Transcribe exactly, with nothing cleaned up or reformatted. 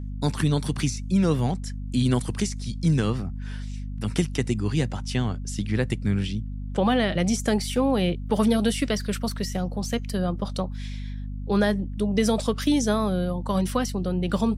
entre une entreprise innovante et une entreprise qui innove. Dans quelle catégorie appartient Segula Technologies ? Pour moi, la, la distinction, et pour revenir dessus, parce que je pense que c'est un concept important. On a donc des entreprises, hein, euh, encore une fois, si on donne des grandes